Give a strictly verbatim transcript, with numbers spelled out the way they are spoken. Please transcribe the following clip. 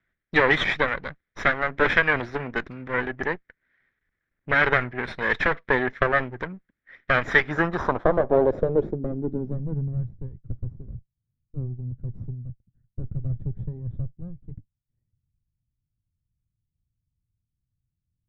Yok, hiçbir şey demeden. Senden boşanıyorsunuz değil mi dedim böyle direkt. Nereden biliyorsun ya, çok belli falan dedim. Yani sekizinci sınıf ama böyle sanırsın bende de o zamanlar üniversite kafası var. Olgunluk açısından. O kadar çok şey yaşatmıyor ki.